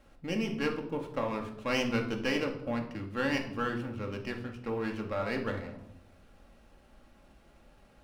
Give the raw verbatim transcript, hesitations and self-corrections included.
Many biblical scholars claim that the data point to variant versions of the different stories about Abraham.